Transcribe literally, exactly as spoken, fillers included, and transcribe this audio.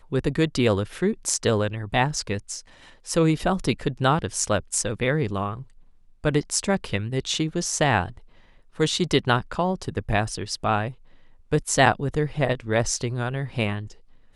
with a good deal of fruit still in her baskets, so he felt he could not have slept so very long. But it struck him that she was sad, for she did not call to the passers-by, but sat with her head resting on her hand,